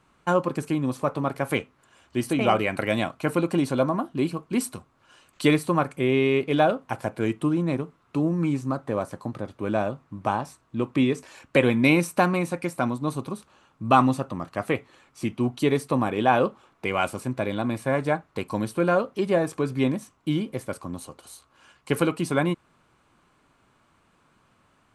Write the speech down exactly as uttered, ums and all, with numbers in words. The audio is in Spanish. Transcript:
porque es que vinimos fue a tomar café. Listo, y lo Sí. habrían regañado. ¿Qué fue lo que le hizo la mamá? Le dijo, listo, ¿quieres tomar eh, helado? Acá te doy tu dinero, tú misma te vas a comprar tu helado, vas, lo pides, pero en esta mesa que estamos nosotros, vamos a tomar café. Si tú quieres tomar helado, te vas a sentar en la mesa de allá, te comes tu helado y ya después vienes y estás con nosotros. ¿Qué fue lo que hizo la niña?